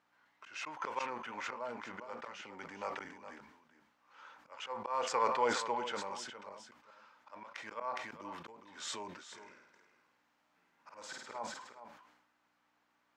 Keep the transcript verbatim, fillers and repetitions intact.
כששוב קבענו את ירושלים כבירתה של מדינת היהודים. עכשיו באה הצהרתו ההיסטורית של הנשיא טראמפ, המכירה בעובדות יסוד. הנשיא טראמפ